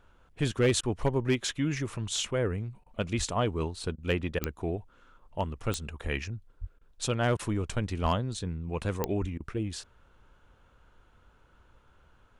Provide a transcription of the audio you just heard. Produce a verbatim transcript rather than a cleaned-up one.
"His Grace will probably excuse you from swearing, at least I will," said Lady Delacour, "on the present occasion. So now for your twenty lines, in whatever order you please."